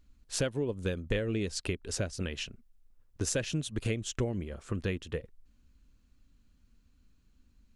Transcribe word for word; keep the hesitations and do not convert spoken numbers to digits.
Several of them barely escaped assassination. The sessions became stormier from day to day.